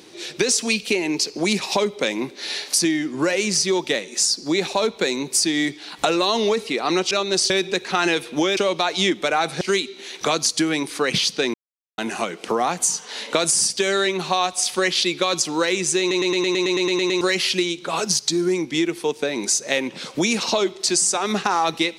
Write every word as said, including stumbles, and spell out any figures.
This weekend, we're hoping to raise your gaze. We're hoping to, along with you, I'm not sure on this heard the kind of word about you, but I've heard God's doing fresh things and hope, right? God's stirring hearts freshly. God's raising freshly. God's doing beautiful things. And we hope to somehow get